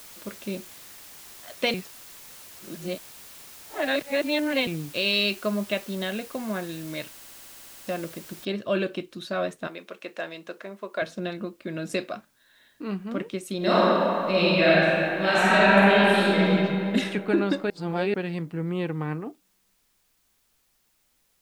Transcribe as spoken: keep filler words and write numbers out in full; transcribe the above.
porque te, eh, como que atinarle como al mercado, o sea, lo que tú quieres o lo que tú sabes también, porque también toca enfocarse en algo que uno sepa, Ujú. porque si no, eh, más caro tienes que invertir. Yo conozco a Samaya, por ejemplo, mi hermano,